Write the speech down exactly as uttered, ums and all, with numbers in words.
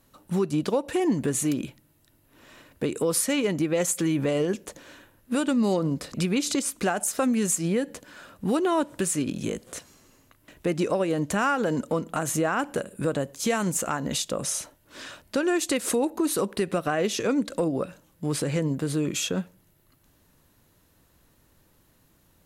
wo die drop hin besie. Bei Ossee in die westliche Welt wird der Mond die wichtigste Platz vermisiert, wo Nord besieht. Bei die Orientalen und Asiaten wird das ganz anders. Da löst der Fokus auf den Bereich um die Ohren, wo sie hin besuchen.